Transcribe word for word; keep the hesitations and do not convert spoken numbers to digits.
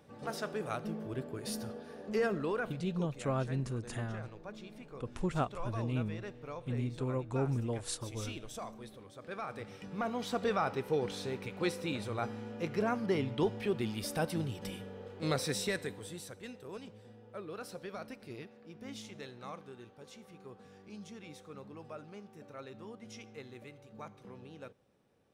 Ma sapevate pure questo? E allora he did not drive into the town, but put up with an inn in the Dorogomilov suburb. Sì, sì, lo so, questo lo sapevate, ma non sapevate forse che quest'isola è grande il doppio degli Stati Uniti. Ma se siete così sapientoni, allora sapevate che i pesci del nord del Pacifico ingeriscono globalmente tra le dodici e le ventiquattromila